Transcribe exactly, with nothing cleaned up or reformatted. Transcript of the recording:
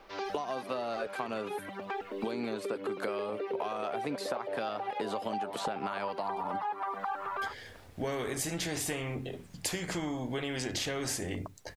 A lot of uh, kind of wingers that could go. Uh, I think Saka is one hundred percent nailed on. Well, it's interesting. Tuchel, when he was at Chelsea,